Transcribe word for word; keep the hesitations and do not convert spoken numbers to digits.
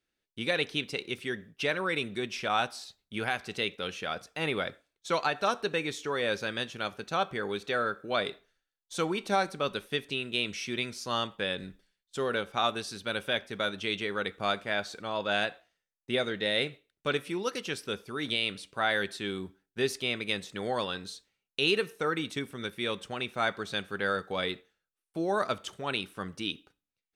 You got to keep, ta- if you're generating good shots, you have to take those shots. Anyway, so I thought the biggest story, as I mentioned off the top here, was Derek White. So we talked about the fifteen-game shooting slump and sort of how this has been affected by the J J Redick podcast and all that the other day. But if you look at just the three games prior to this game against New Orleans, eight of thirty-two from the field, twenty-five percent for Derek White, four of twenty from deep.